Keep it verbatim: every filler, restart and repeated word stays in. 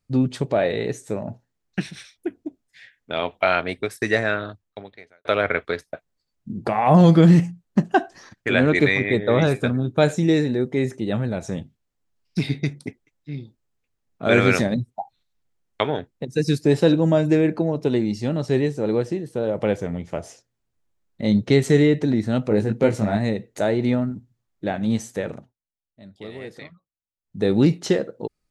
ducho para esto. No, para mí que usted ya como que sabe toda la respuesta, ¿Cómo, güey? que la Primero que porque tiene todas están vista. muy fáciles y luego que es que ya me las sé. A ver, Bueno, bueno, socio, ¿cómo? esta, si usted es algo más de ver como televisión o series o algo así, esta va a parecer muy fácil. ¿En qué serie de televisión aparece el personaje de Tyrion Lannister? ¿En ¿Quién Juego de es ese? Tronos, The Witcher o